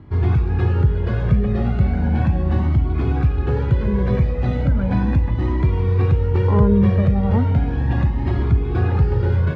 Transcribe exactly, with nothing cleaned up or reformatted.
On the